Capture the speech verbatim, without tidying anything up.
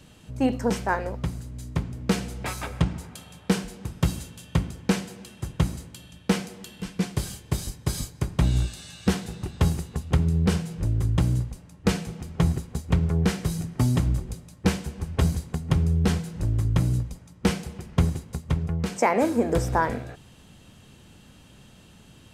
తీర్థస్థానం. Channel Hindustan.